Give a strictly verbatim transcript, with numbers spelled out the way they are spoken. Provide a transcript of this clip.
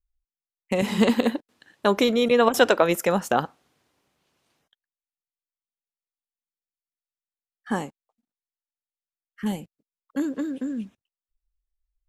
へへお気に入りの場所とか見つけました？はい。はい。うんうんうん。